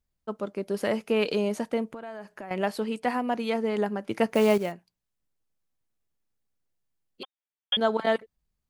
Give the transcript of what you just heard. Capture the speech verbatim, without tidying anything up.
porque tú sabes que en esas temporadas caen las hojitas amarillas de las maticas que hay allá. Y una buena